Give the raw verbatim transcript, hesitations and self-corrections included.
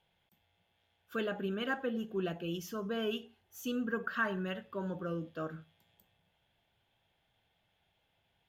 Fue la primera película que hizo Bay sin Bruckheimer como productor.